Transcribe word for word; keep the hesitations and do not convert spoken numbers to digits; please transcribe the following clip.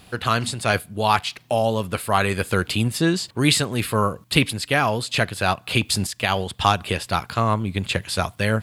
time since I've watched all of the Friday the thirteenths. Recently for Tapes and Scowls, check us out, capes and scowls podcast dot com. You can check us out there.